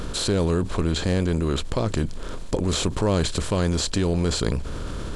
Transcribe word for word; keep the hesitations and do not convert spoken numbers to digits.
sailor put his hand into his pocket, but was surprised to find the steel missing.